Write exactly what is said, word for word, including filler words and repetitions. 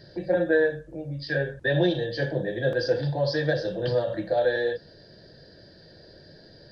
indiferent de indice, de mâine începând, de bine, trebuie să fim consecvenți, să punem în aplicare